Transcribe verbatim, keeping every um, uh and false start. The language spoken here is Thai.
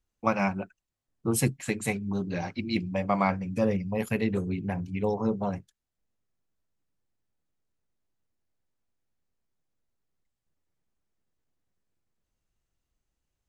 มานานละรู้สึกเซ็งๆมือเบื่ออิ่มๆไปประมาณหนึ่งก็เลยไม่ค่อยได้ดูหนังฮีโร่เพิ่มเท่าไหร่